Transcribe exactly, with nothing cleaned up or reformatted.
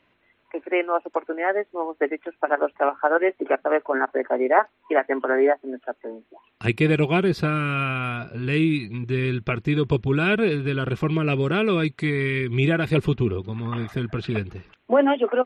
que cree nuevas oportunidades, nuevos derechos para los trabajadores y que acabe con la precariedad y la temporalidad en nuestra provincia. ¿Hay que derogar esa ley del Partido Popular de la reforma laboral o hay que mirar hacia el futuro, como dice el presidente? Bueno, yo creo